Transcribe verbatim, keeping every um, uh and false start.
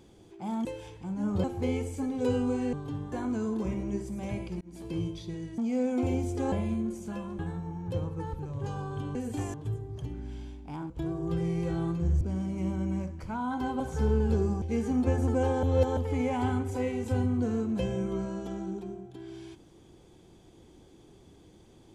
And, and the office and Louis, and the wind is making speeches. And your restoring sound of applause. And Napoleon is playing a carnival salute. His invisible fiancés in the mirror.